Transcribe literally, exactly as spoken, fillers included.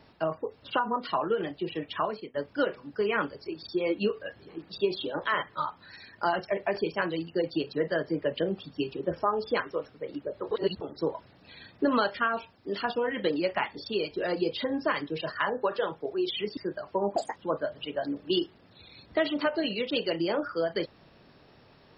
呃双方讨论了就是朝鲜的各种各样的这些有呃一些悬案啊，呃而而且向着一个解决的这个整体解决的方向做出的一个动作。那么他他说日本也感谢就呃也称赞就是韩国政府为实现的峰会做的这个努力，但是他对于这个联合的